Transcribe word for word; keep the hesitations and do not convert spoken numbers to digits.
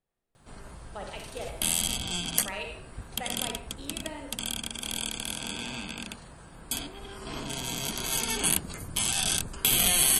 Like, I get it, right? That, like, even...